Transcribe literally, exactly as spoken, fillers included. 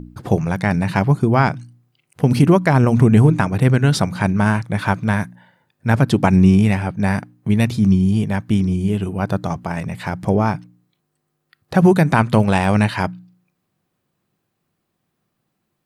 ผมละกันนะครับก็คือว่าผมคิดว่าการลงทุนในหุ้นต่างประเทศเป็นเรื่องสำคัญมากนะครับณณปัจจุบันนี้นะครับณวินาทีนี้ณปีนี้หรือว่าต่อๆไปนะครับเพราะว่าถ้าพูดกันตามตรงแล้วนะครับ